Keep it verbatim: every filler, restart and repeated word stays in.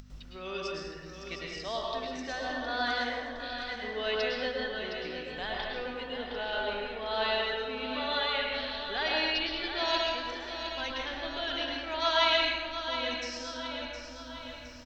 Roses getting softer inside the lion, and whiter than the baby that grow in the valley. Wild be mine, light in the darkness, my candle burning bright. Oh, it's